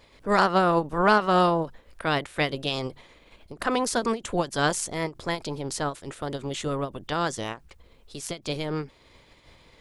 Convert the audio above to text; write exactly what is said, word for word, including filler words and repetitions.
"Bravo! Bravo!" cried Fred again, and coming suddenly towards us, and planting himself in front of Monsieur Robert Darzac, he said to him,